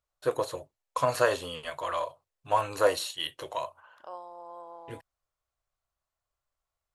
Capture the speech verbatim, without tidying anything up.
それこそ関西人やから漫才師とかああ。